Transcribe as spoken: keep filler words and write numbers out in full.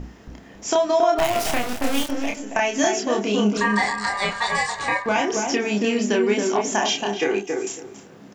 Solo strengthening exercises will be included in programs to reduce the risk of such injuries.